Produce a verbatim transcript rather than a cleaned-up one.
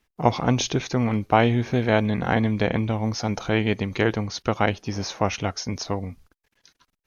Auch Anstiftung und Beihilfe werden in einem der Änderungsanträge dem Geltungsbereich dieses Vorschlags entzogen.